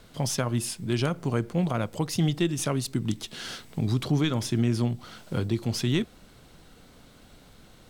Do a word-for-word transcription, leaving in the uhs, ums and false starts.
France Service déjà pour répondre à la proximité des services publics. Donc vous trouvez dans ces maisons euh, des conseillers.